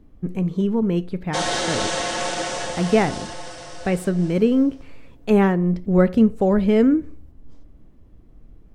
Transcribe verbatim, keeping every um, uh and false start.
and He will make your path straight. Again, by submitting and working for Him,